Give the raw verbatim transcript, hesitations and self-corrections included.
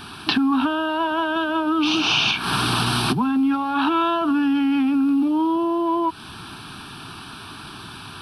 to hush when you're having